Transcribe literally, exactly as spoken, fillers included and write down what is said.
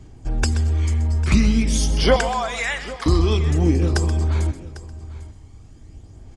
Peace, joy, and goodwill.